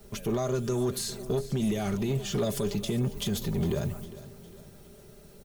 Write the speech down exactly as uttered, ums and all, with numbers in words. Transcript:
nu știu, la Rădăuț opt miliarde și la Fălticeni cinci sute de milioane.